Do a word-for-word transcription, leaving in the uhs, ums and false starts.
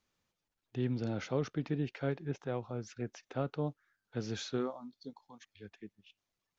Neben seiner Schauspieltätigkeit ist er auch als Rezitator, Regisseur und Synchronsprecher tätig.